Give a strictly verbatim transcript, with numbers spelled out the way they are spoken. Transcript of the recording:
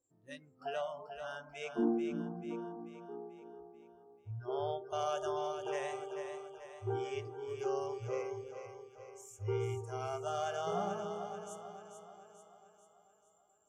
Blanc, un mégot, mégot, mégot, mégot, mégot, mégot, non pas d'anglais, ni de yoga, c'est un balade.